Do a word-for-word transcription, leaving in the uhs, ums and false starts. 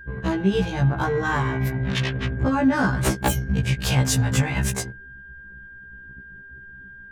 I need him alive. Or not, if you catch my drift.